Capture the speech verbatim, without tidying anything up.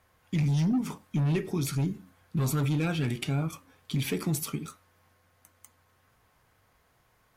Il y ouvre une léproserie dans un village à l'écart qu'il fait construire.